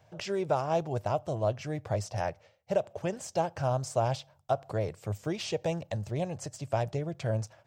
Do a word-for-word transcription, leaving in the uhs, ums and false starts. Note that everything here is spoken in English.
Luxury vibe without the luxury price tag. Hit up quince.com slash upgrade for free shipping and three sixty-five day returns